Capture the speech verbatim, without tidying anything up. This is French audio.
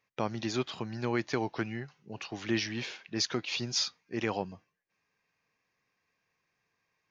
Parmi les autres minorités reconnues, on trouve les Juifs, les Skogfins et les Roms.